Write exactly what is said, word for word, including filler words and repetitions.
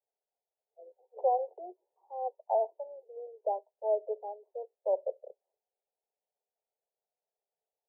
Crosses have often been dug for defensive purposes.